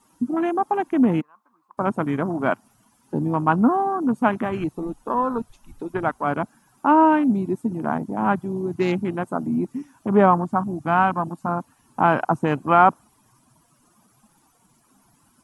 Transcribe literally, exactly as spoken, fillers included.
Un problema para que me dieran permiso para salir a jugar. Entonces mi mamá, no, no salga ahí, solo todos los chiquitos de la cuadra. Ay, mire señora, ya, ayude, déjela salir, vea, vamos a jugar, vamos a, a, a hacer rap.